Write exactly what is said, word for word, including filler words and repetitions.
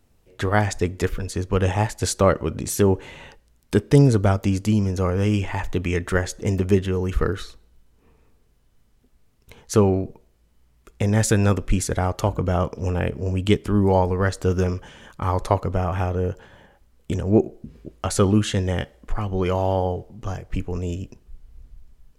drastic differences, but it has to start with these. So the things about these demons are they have to be addressed individually first. So, and that's another piece that I'll talk about when I when we get through all the rest of them. I'll talk about how to, you know, a solution that probably all Black people need.